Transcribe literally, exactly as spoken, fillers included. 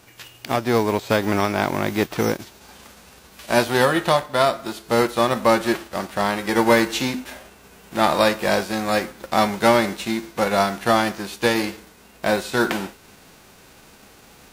I'll do a little segment on that when I get to it. As we already talked about, this boat's on a budget. I'm trying to get away cheap. Not like as in like I'm going cheap, but I'm trying to stay at a certain